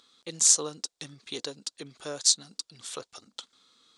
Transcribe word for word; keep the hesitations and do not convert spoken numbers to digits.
Insolent, impudent, impertinent, and flippant.